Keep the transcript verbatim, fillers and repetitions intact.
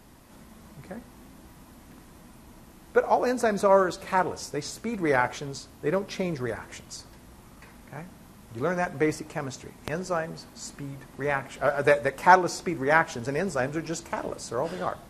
Okay? But all enzymes are is catalysts. They speed reactions. They don't change reactions. Okay? You learn that in basic chemistry. Enzymes speed reaction. Uh, that, that catalysts speed reactions, and enzymes are just catalysts. They're all they are.